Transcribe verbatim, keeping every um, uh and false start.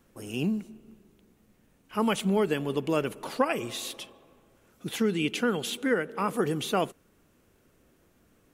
clean, how much more then will the blood of Christ, who through the eternal Spirit offered himself